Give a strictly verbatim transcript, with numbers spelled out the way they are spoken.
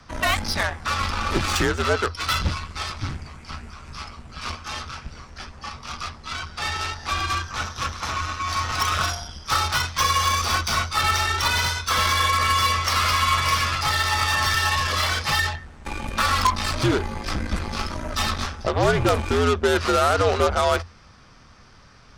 Adventure. Cheers, adventure. Dude, I've already gone through this, and I don't know how I